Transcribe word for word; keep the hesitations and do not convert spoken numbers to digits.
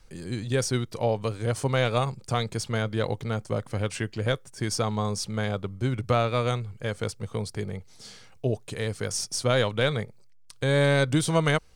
ges ut av Reformera, tankesmedja och nätverk för helgkyrklighet tillsammans med Budbäraren, E F S missionstidning och E F S Sverigeavdelning. Du som var med